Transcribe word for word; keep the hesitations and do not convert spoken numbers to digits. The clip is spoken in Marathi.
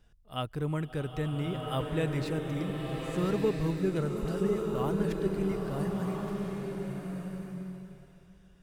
आक्रमणकर्त्यांनी आपल्या देशातील सर्व भव्य ग्रंथालये का नष्ट केली काय माहीत?